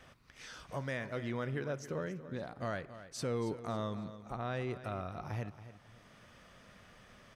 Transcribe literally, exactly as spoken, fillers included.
Oh man, okay, you want to hear that story? Yeah. All right. So um, I uh, I had